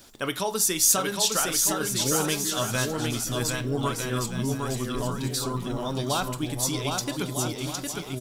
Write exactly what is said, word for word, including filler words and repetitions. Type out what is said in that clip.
Now we call this a sudden stratospheric warming event. Warming event. Warmer air moving over the Arctic Circle. On the left, we can see a typical